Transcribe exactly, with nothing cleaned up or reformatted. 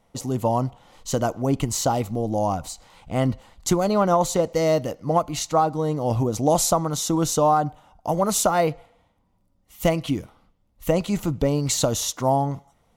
live on so that we can save more lives. And to anyone else out there that might be struggling or who has lost someone to suicide, I want to say thank you. Thank you for being so strong.